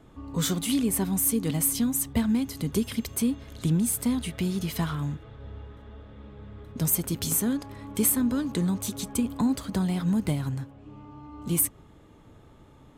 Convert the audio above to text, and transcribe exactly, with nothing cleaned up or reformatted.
Aujourd'hui, les avancées de la science permettent de décrypter les mystères du pays des pharaons. Dans cet épisode, des symboles de l'Antiquité entrent dans l'ère moderne. Les